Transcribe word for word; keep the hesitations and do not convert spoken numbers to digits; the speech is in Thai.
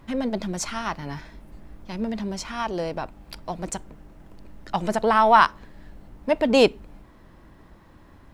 ให้มันเป็นธรรมชาติอะนะอยากให้มันเป็นธรรมชาติเลยแบบออกมาจากออกมาจากเราอะไม่ประดิษฐ์